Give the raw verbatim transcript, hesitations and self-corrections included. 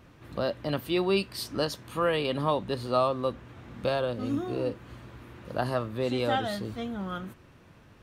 But in a few weeks, let's pray and hope this is all look better and mm-hmm. good. But I have a video to see. Thing on.